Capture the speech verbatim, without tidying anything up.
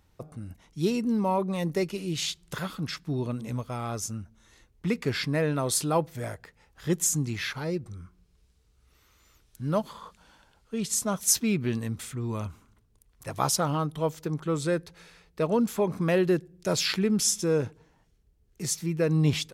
Jeden Morgen entdecke ich Drachenspuren im Rasen. Blicke schnellen aus Laubwerk, ritzen die Scheiben. Noch riecht's nach Zwiebeln im Flur. Der Wasserhahn tropft im Klosett. Der Rundfunk meldet, das Schlimmste ist wieder nicht